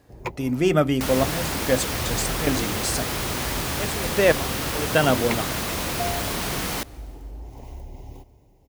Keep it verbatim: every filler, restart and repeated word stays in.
Viime viikolla Messukeskuksessa Helsingissä. Messujen teema oli tänä vuonna